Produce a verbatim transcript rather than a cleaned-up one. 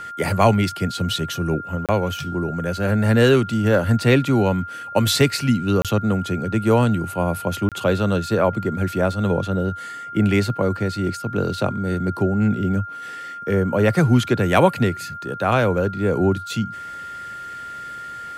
Ja, han var jo mest kendt som seksolog. Han var jo også psykolog, men altså, han, han havde jo de her... Han talte jo om, om sexlivet og sådan nogle ting, og det gjorde han jo fra, fra slut tresserne, og især op igennem halvfjerdserne, hvor han havde en læserbrevkasse i Ekstrabladet sammen med, med konen Inger. Øhm, og jeg kan huske, da jeg var knægt, der, der har jo været de der otte ti